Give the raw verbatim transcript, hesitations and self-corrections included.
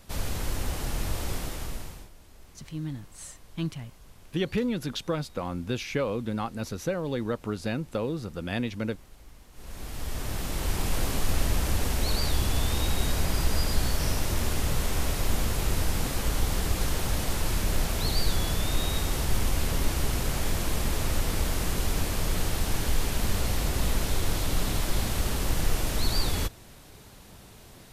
It's a few minutes. Hang tight. The opinions expressed on this show do not necessarily represent those of the management of...